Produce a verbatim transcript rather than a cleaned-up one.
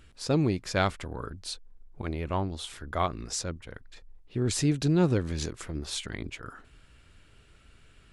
Some weeks afterwards, when he had almost forgotten the subject, he received another visit from the stranger.